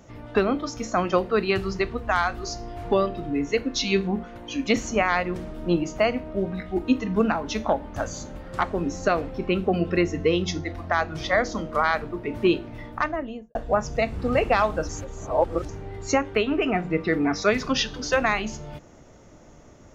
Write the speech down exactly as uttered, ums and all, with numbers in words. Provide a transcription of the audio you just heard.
tanto os que são de autoria dos deputados, quanto do Executivo, Judiciário, Ministério Público e Tribunal de Contas. A comissão, que tem como presidente o deputado Gerson Claro, do P T, analisa o aspecto legal das obras, se atendem às determinações constitucionais